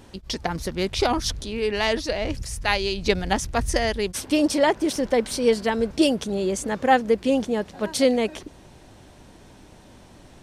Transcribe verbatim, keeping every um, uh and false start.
I czytam sobie książki, leżę, wstaję, idziemy na spacery. Z pięć lat już tutaj przyjeżdżamy. Pięknie jest, naprawdę pięknie, odpoczynek.